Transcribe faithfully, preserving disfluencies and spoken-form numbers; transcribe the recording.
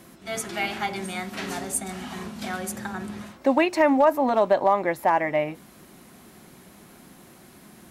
There's a very high demand for medicine, and they always come. The wait time was a little bit longer Saturday.